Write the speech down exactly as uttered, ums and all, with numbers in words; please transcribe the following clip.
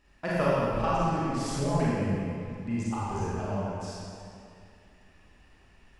I felt them positively swarming in me, these opposite elements.